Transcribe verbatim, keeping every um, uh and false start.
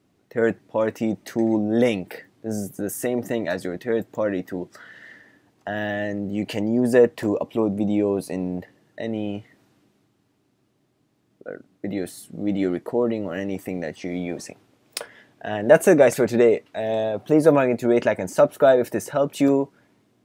third-party tool link. This is the same thing as your third-party tool, and you can use it to upload videos in any videos, video recording, or anything that you're using. And that's it, guys, for today. Uh, please don't forget to rate, like, and subscribe if this helped you.